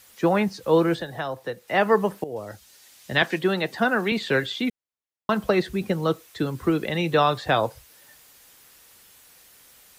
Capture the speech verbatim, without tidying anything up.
joints, odors, and health than ever before. And after doing a ton of research, she found one place we can look to improve any dog's health.